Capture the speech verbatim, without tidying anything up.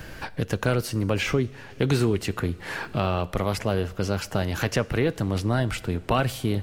Это кажется небольшой экзотикой православия в Казахстане. Хотя при этом мы знаем, что епархии